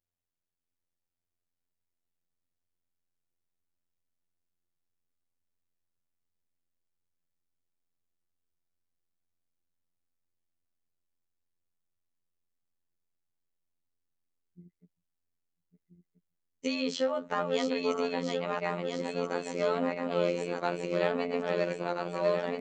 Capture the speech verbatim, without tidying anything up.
Sí, yo también recuerdo la Cinemark en mi disertación, eh, particularmente estuve recordando